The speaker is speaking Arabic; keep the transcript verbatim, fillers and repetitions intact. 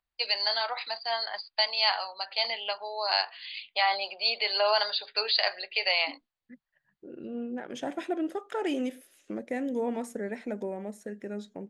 ان انا اروح مثلا اسبانيا او مكان اللي هو يعني جديد، اللي هو انا ما شفتوش قبل كده يعني. م، لا مش عارفة، احنا بنفكر يعني في مكان جوه مصر، رحلة جوه مصر كده